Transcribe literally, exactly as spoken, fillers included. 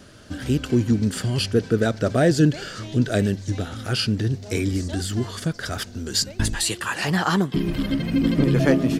Retro-Jugend-Forscht-Wettbewerb dabei sind und einen überraschenden Alien-Besuch verkraften müssen. Was passiert gerade? Keine Ahnung. Mir gefällt nicht.